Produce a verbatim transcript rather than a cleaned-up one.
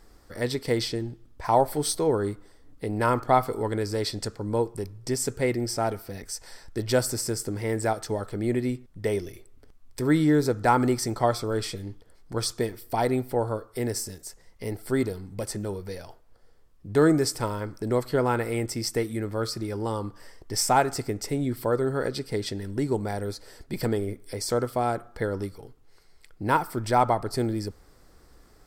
education, powerful story, and nonprofit organization to promote the dissipating side effects the justice system hands out to our community daily. Three years of Dominique's incarceration were spent fighting for her innocence and freedom, but to no avail. During this time, the North Carolina A and T State University alum decided to continue furthering her education in legal matters, becoming a certified paralegal. Not for job opportunities,